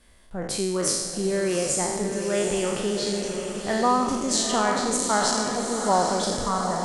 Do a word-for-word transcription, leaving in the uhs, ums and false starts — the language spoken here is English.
Partoux was furious at the delay they occasioned, and longed to discharge his arsenal of revolvers upon them.